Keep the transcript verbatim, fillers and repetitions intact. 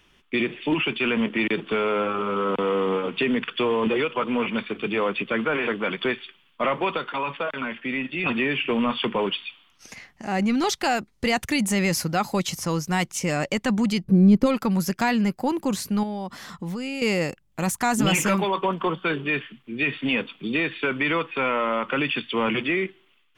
перед слушателями, перед э, теми, кто дает возможность это делать и так далее, и так далее. То есть работа колоссальная впереди. Надеюсь, что у нас все получится. Немножко приоткрыть завесу, да, хочется узнать. Это будет не только музыкальный конкурс, но вы, рассказывая... Никакого своем... конкурса здесь, здесь нет. Здесь берется количество людей,